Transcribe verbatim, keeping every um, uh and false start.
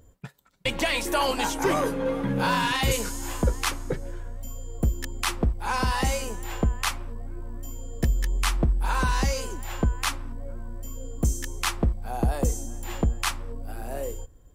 Gangsta on the street. Aye. Aye. Aye. Aye. Aye.